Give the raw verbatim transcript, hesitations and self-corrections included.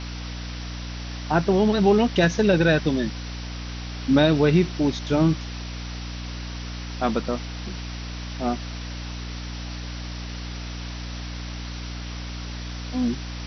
हाँ तो वो मैं बोल रहा हूँ कैसे लग रहा है तुम्हें, मैं वही पूछ रहा हूँ। हाँ बताओ। हाँ। हम्म।